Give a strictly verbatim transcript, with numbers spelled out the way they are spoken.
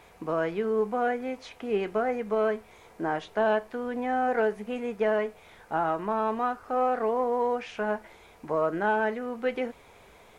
Баю, баєчки, бай-бай, наш татуня розгільдяй, а мама хороша, вона любить